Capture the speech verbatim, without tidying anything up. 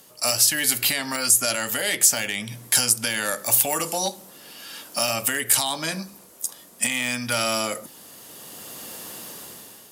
a series of cameras that are very exciting because they're affordable, uh, very common, and uh,